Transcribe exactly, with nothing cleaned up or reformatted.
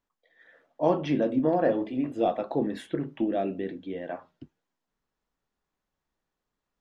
Oggi la dimora è utilizzata come struttura alberghiera.